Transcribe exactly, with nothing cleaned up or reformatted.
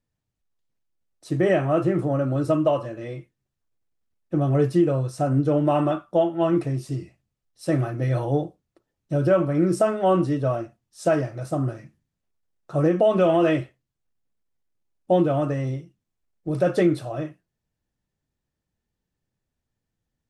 慈悲人，我嘅天父，我哋滿心多謝你，因為我哋知道神造萬物各按其時，成為美好，又將永生安置在世人嘅心裏。求你幫助我哋，幫助我哋活得精彩。